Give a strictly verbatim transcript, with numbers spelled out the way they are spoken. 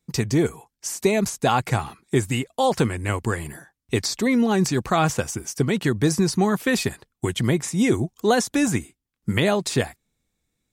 to do. Stamps dot com is the ultimate no-brainer. It streamlines your processes to make your business more efficient, which makes you less busy. Mail check.